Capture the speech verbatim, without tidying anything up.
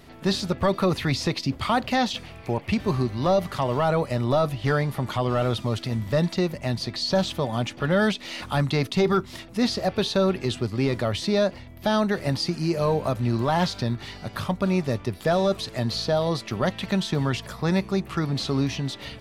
This is the Proco three sixty podcast for people who love Colorado and love hearing from Colorado's most inventive and successful entrepreneurs. I'm Dave Tabor. This episode is with Leah Garcia, founder and C E O of Neulasta, a company that develops and sells direct-to-consumers clinically proven solutions